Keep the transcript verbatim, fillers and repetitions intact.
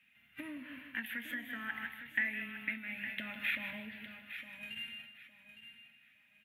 At first I thought I made my dog fall.